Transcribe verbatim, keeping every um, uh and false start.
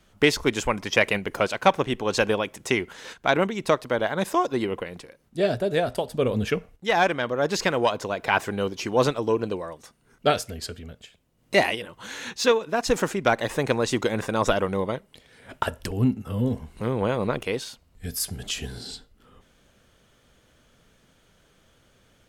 Basically just wanted to check in because a couple of people had said they liked it too. But I remember you talked about it, and I thought that you were quite into it. Yeah, I did. Yeah, I talked about it on the show. Yeah, I remember. I just kind of wanted to let Catherine know that she wasn't alone in the world. That's nice of you, Mitch. Yeah, you know. So that's it for feedback, I think, unless you've got anything else that I don't know about. I don't know. Oh, well, in that case. It's Mitch's